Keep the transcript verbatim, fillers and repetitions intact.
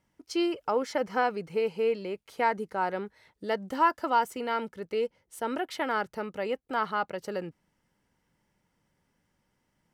सूची औषध विधेः लेख्याधिकारं लद्दाख वासिनां कृते संरक्षणार्थं प्रयत्नाः प्रचलन्ति।